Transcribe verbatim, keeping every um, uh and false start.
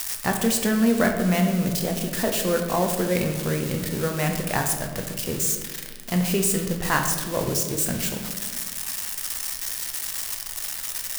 After sternly reprimanding Mitya, he cut short all further inquiry into the romantic aspect of the case, and hastened to pass to what was essential.